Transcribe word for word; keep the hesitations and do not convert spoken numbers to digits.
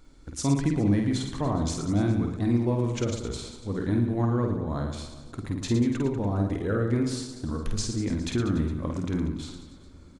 And some people may be surprised that men with any love of justice, whether inborn or otherwise, could continue to abide the arrogance and rapacity and tyranny of the Dunes.